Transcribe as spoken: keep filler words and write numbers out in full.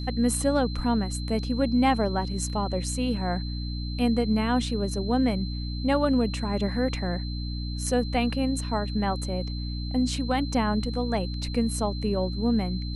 But Masilo promised that he would never let his father see her, and that now she was a woman, no one would try to hurt her. So Thakin's heart melted, and she went down to the lake to consult the old woman.